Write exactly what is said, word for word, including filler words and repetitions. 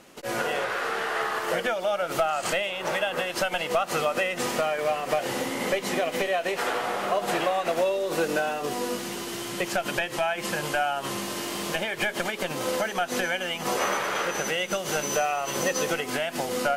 Yeah. We do a lot of uh, vans, we don't need so many buses like this, so um, but each has got to fit out this, obviously line the walls and um, fix up the bed base, and um, here at Drifter we can pretty much do anything with the vehicles, and um, this is a good example. So